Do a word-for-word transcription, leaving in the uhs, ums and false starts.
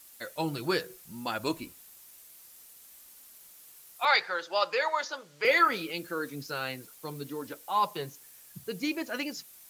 only with MyBookie. All right, Curtis, while there were some very encouraging signs from the Georgia offense, the defense, I think it's